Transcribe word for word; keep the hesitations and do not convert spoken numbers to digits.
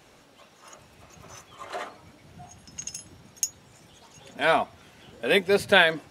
Now, I think this time